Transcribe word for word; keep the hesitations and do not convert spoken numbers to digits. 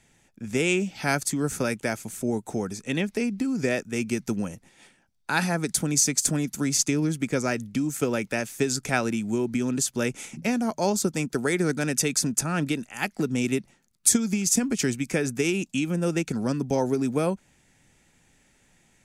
They have to reflect that for four quarters. And if they do that, they get the win. I have it twenty-six twenty-three Steelers because I do feel like that physicality will be on display. And I also think the Raiders are going to take some time getting acclimated to these temperatures because they, even though they can run the ball really well,